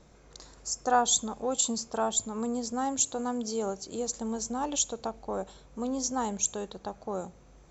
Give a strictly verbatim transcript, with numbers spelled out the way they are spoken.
Страшно, очень страшно. Мы не знаем, что нам делать. Если мы знали, что такое, мы не знаем, что это такое.